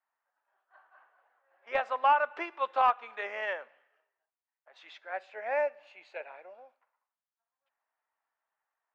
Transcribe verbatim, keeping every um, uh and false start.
He has a lot of people talking to him. And she scratched her head. She said, I don't know.